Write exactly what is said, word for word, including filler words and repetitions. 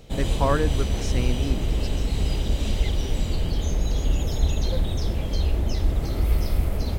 They parted with the same ease.